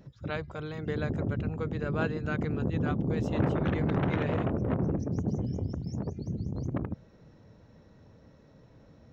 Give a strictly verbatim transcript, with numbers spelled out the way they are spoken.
Subscribe कर लें, bell icon button को भी दबा दें ताकि मज़ीद आपको ऐसी अच्छी वीडियो मिलती रहे।